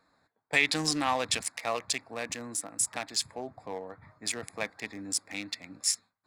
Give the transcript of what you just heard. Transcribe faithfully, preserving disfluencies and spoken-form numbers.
Peyton's knowledge of Celtic legends and Scottish folklore is reflected in his paintings.